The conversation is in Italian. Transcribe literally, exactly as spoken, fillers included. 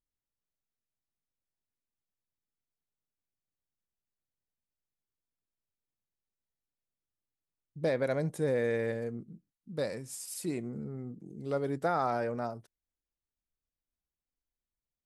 Beh, veramente, beh, sì, mh, la verità è un'altra.